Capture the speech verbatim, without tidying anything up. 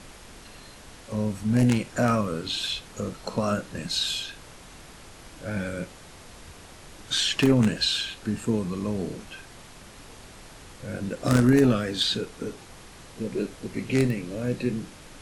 of many hours of quietness, uh, stillness before the Lord. And I realize that, that, that at the beginning I didn't